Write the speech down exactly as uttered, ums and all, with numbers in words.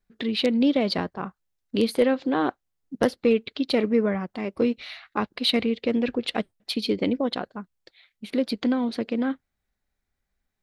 Nutrition नहीं रह जाता, ये सिर्फ ना बस पेट की चर्बी बढ़ाता है, कोई आपके शरीर के अंदर कुछ अच्छी चीजें नहीं पहुंचाता। इसलिए जितना हो सके ना